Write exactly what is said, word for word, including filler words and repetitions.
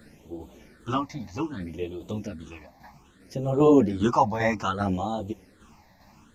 ဟိုဘယ်လောက်ထိလုံနိုင်ပြီလဲလို့သုံးသပ်ပြီးလဲဗျကျွန်တော်တို့ဒီရွေးကောက်ပွဲကာလမှာ